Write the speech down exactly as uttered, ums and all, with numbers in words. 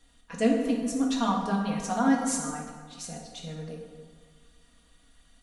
"I don't think there's much harm done yet on either side," she said cheerily.